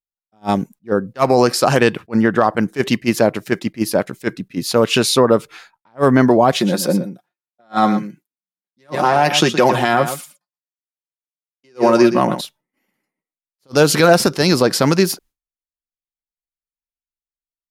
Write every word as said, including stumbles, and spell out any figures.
Um, you're double excited when you're dropping fifty piece after fifty piece after fifty piece. So it's just sort of, I remember watching this and, um, you know, I actually don't have either one of these moments. So there's, that's the thing is like some of these,